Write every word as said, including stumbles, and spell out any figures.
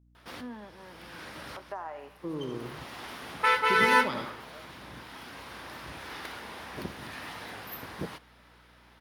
อืมอืมเข้าใจเออคือไม่ไหว